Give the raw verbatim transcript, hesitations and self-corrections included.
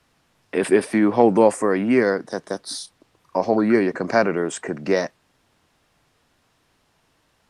if if you hold off for a year, that that's a whole year your competitors could get